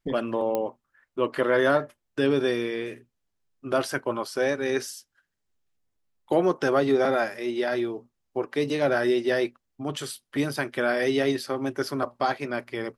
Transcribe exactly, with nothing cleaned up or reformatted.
cuando lo que en realidad debe de darse a conocer es cómo te va a ayudar a A I o por qué llega la A I. Muchos piensan que la A I solamente es una página que